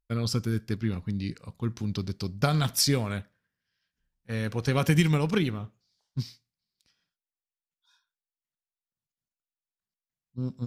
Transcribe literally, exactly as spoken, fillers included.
erano state dette prima, quindi a quel punto ho detto dannazione, eh, potevate dirmelo prima. Mm-mm.